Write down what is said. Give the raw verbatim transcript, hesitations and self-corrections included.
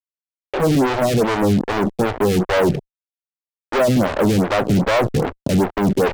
when you have it in a, in a simple, like, yeah, no, again, if I can vouch it, I just think that